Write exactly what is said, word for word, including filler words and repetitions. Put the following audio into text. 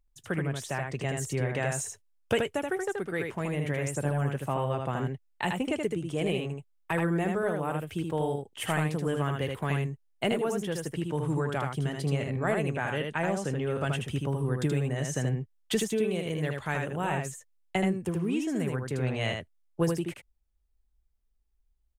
it's pretty, pretty much stacked against you, I guess. But that brings up a great point, Andreas, that I wanted to follow up on. I think at the beginning, I remember a lot of people trying to live on Bitcoin. And it wasn't just the people who were documenting it and writing about it. I also knew a bunch of people who were doing this and just doing it in their private lives. And the reason they were doing it was because